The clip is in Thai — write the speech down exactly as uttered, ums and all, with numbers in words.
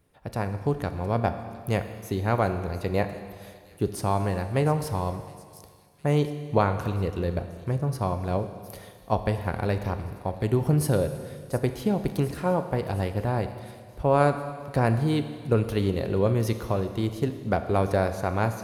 อาจารย์ก็พูดกลับมาว่าแบบเนี่ยสี่ห้าวันหลังจากเนี้ยหยุดซ้อมเลยนะไม่ต้องซ้อมไม่วางคลาริเนตเลยแบบไม่ต้องซ้อมแล้วออกไปหาอะไรทำออกไปดูคอนเสิร์ตจะไปเที่ยวไปกินข้าวไปอะไรก็ได้เพราะว่าการที่ดนตรีเนี่ยหรือว่า music quality ที่แบบเราจะสามารถ